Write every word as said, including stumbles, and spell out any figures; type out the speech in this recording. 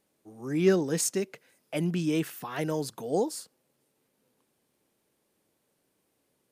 realistic N B A Finals goals?